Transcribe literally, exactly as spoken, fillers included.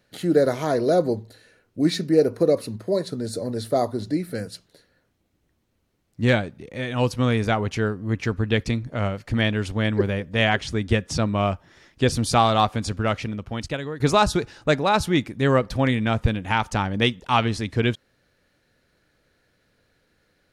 execute at a high level, we should be able to put up some points on this on this Falcons defense. Yeah, and ultimately, is that what you're what you're predicting? Uh, Commanders win, where they, they actually get some uh, get some solid offensive production in the points category. Because last week, like last week, they were up twenty to nothing at halftime, and they obviously could have.